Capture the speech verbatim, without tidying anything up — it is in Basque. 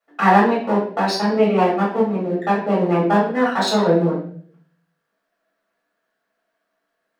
Harameko Basanderea emakumeen elkartearen aipamena jaso genuen.